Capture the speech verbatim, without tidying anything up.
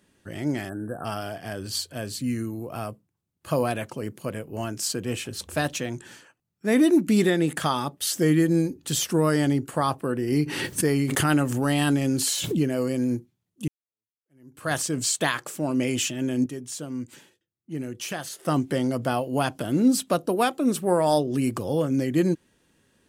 and uh, as as you uh, poetically put it once, seditious fetching. They didn't beat any cops. They didn't destroy any property. They kind of ran in, you know, in you know, an impressive stack formation and did some, you know, chest thumping about weapons. But the weapons were all legal, and they didn't